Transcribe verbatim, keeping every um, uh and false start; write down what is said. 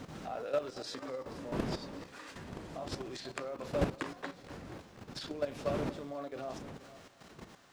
Uh, that was a superb performance. Absolutely superb. I felt this whole line flat in Kilmarnock at half.